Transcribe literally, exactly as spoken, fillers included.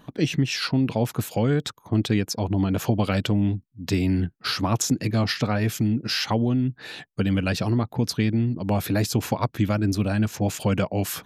habe ich mich schon drauf gefreut, konnte jetzt auch nochmal in der Vorbereitung den Schwarzenegger-Streifen schauen, über den wir gleich auch nochmal kurz reden. Aber vielleicht so vorab, wie war denn so deine Vorfreude auf